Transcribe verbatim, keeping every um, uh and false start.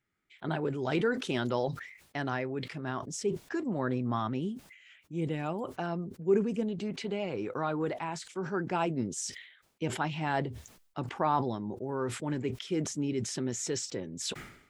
And I would light her candle and I would come out and say, good morning, mommy. You know, um, what are we going to do today? Or I would ask for her guidance if I had a problem or if one of the kids needed some assistance.